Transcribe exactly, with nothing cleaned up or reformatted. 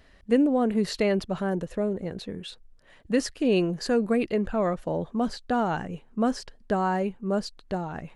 Then the one who stands behind the throne answers, "This king, so great and powerful, must die, must die, must die."